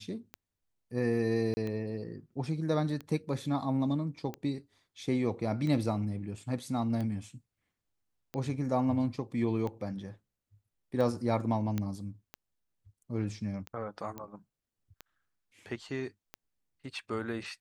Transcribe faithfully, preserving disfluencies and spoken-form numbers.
şey. Ee, o şekilde bence tek başına anlamanın çok bir şeyi yok. Yani bir nebze anlayabiliyorsun. Hepsini anlayamıyorsun. O şekilde anlamanın çok bir yolu yok bence. Biraz yardım alman lazım. Öyle düşünüyorum. Evet, anladım. Peki hiç böyle işte